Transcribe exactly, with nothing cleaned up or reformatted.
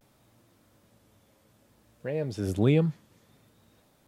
Rams is Liam.